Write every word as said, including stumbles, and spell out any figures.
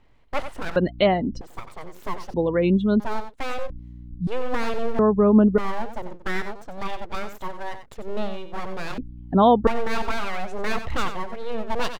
Let's have an end to such unsensible arrangements, old friend. You lining your Roman roads and the battle to lay the best over to me one night, and I'll bring my dollars and my pet over you the next.